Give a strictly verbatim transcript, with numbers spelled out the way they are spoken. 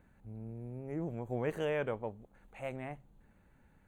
อืมนี่ผมผมไม่เคยเดี๋ยวแบบแพงไหม